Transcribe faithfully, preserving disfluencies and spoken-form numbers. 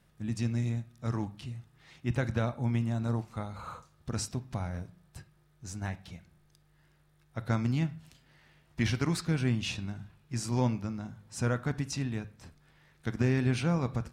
ледяные руки, и тогда у меня на руках проступают знаки. А ко мне пишет русская женщина из Лондона, сорока пяти лет, когда я лежала под